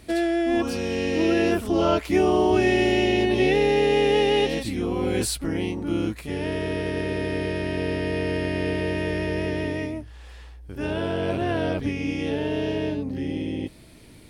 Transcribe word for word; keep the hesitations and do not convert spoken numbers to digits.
With luck you'll win it, your spring bouquet. That happy ending.